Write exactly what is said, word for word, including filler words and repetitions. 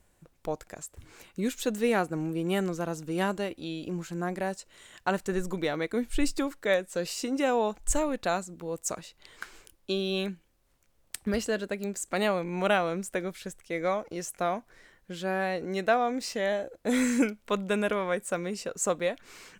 podcast. Już przed wyjazdem mówię, nie, no zaraz wyjadę i, i muszę nagrać, ale wtedy zgubiłam jakąś przejściówkę, coś się działo, cały czas było coś. I myślę, że takim wspaniałym morałem z tego wszystkiego jest to, że nie dałam się poddenerwować samej sobie